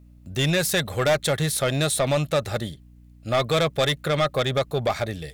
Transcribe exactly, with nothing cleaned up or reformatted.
ଦିନେ ସେ ଘୋଡ଼ା ଚଢ଼ି ସୈନ୍ୟସମନ୍ତ ଧରି, ନଗର ପରିକ୍ରମା କରିବାକୁ ବାହାରିଲେ ।